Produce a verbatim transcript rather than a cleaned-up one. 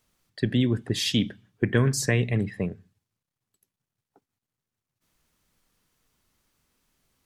To be with the sheep who don't say anything.